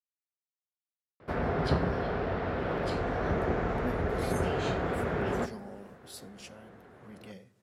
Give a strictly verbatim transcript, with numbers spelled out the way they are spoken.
Sunshine reggae.